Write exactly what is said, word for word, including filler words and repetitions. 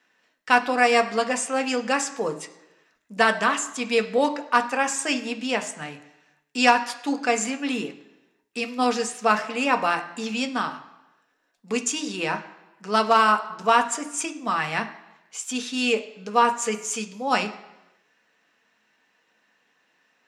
которое благословил Господь, да даст тебе Бог от росы небесной и от тука земли, и множество хлеба и вина». Бытие, глава двадцать семь, стихи двадцать семь,